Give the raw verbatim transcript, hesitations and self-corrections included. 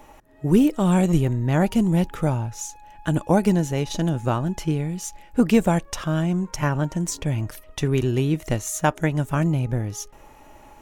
We are the American Red Cross, an organization of volunteers who give our time, talent, and strength to relieve the suffering of our neighbors.